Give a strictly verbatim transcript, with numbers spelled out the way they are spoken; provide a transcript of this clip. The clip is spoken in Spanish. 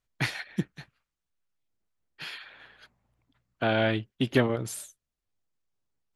Ay, ¿y qué más?